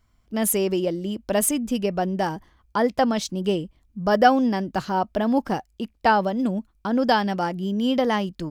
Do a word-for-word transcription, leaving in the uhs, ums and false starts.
ರತ್ನಸೇವೆಯಲ್ಲಿ ಪ್ರಸಿದ್ಧಿಗೆ ಬಂದ ಅಲ್ತಮಷ್‌ನಿಗೆ ಬದೌನ್‌ನಂತಹ ಪ್ರಮುಖ ಇಕ್ಟಾವನ್ನು ಅನುದಾನವಾಗಿ ನೀಡಲಾಯಿತು.